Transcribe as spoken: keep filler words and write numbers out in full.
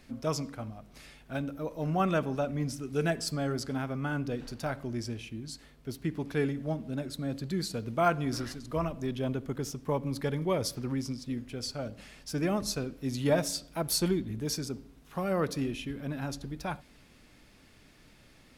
doesn't come up. And on one level, that means that the next mayor is going to have a mandate to tackle these issues, because people clearly want the next mayor to do so. The bad news is it's gone up the agenda because the problem's getting worse for the reasons you've just heard. So the answer is yes, absolutely. This is a priority issue and it has to be tackled.